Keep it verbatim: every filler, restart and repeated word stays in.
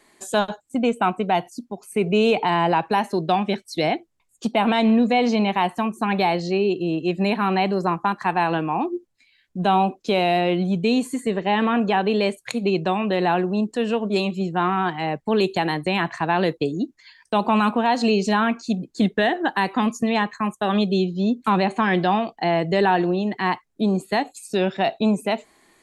sorti des sentiers battus pour céder à la place aux dons virtuels, ce qui permet à une nouvelle génération de s'engager et, et venir en aide aux enfants à travers le monde. Donc, euh, l'idée ici, c'est vraiment de garder l'esprit des dons de l'Halloween toujours bien vivant euh, pour les Canadiens à travers le pays. Donc, on encourage les gens qui, qui le peuvent à continuer à transformer des vies en versant un don euh, de l'Halloween à UNICEF sur UNICEF.